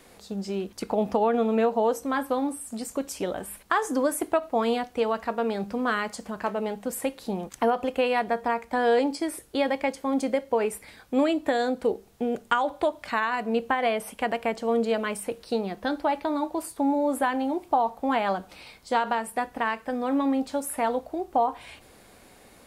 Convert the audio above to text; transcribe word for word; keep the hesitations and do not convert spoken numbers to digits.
de, de contorno no meu rosto, mas vamos discuti-las. As duas se propõem a ter o acabamento mate, a ter um acabamento sequinho. Eu apliquei a da Tracta antes e a da Kat Von D depois. No entanto, ao tocar, me parece que a da Kat Von D é mais sequinha. Tanto é que eu não costumo usar nenhum pó com ela. Já a base da Tracta, normalmente eu selo com pó.